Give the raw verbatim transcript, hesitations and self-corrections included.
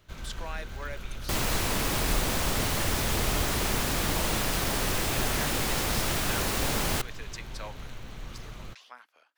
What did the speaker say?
Subscribe wherever you see it. Twitter, TikTok, it's the clapper.